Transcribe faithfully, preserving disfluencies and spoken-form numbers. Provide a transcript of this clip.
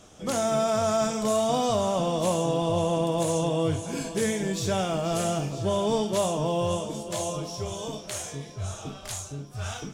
من وای این شهر با